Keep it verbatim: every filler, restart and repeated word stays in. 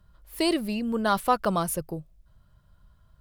ਫਿਰ ਵੀ ਮੁਨਾਫ਼ਾ ਕਮਾ ਸਕੋ।